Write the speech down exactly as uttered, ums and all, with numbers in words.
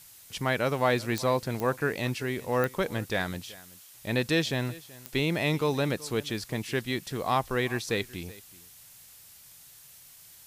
which might otherwise result in worker injury or equipment damage. In addition, beam angle limit switches contribute to operator safety.